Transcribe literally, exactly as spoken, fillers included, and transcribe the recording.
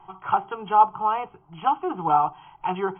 custom job clients just as well as your